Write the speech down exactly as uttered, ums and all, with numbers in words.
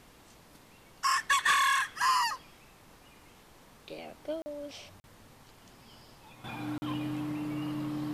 There it goes.